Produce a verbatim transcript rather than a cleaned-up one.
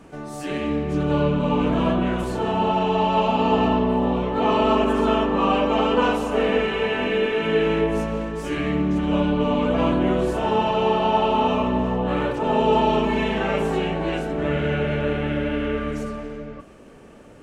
Sing to the Lord a new song, for God is a marvelous things. Sing to the Lord a new song, let all the earth sing His praise.